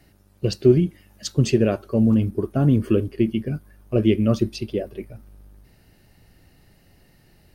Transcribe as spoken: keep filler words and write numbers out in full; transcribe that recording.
L'estudi és considerat com una important i influent crítica a la diagnosi psiquiàtrica.